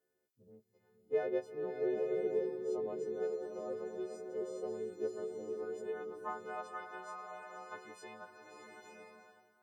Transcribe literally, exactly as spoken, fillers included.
Yeah, I guess we don't really so much in that regard, but there's, there's so many different flavors that you can find out. Like you're saying,